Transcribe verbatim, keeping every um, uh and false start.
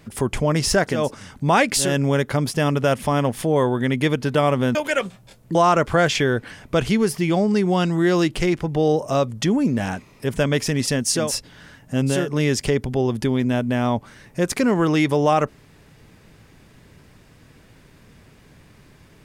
for twenty seconds. So Mike's, and when it comes down to that Final Four, we're going to give it to Donovan. Go get him. A lot of pressure, but he was the only one really capable of doing that, if that makes any sense. So, and certainly is capable of doing that now. It's going to relieve a lot of